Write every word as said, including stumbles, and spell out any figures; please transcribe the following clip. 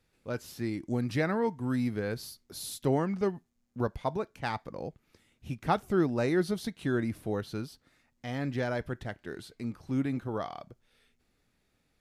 Let's see. When General Grievous stormed the Republic capital, he cut through layers of security forces and Jedi protectors, including Karab.